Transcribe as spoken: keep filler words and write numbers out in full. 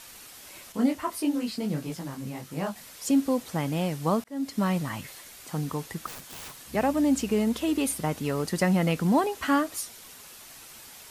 오늘 팝스 잉글리시는 여기에서 마무리하고요. Simple Plan의 Welcome to My Life 전곡 듣고 올게요. 여러분은 지금 케이비에스 라디오 조정현의 Good Morning Pops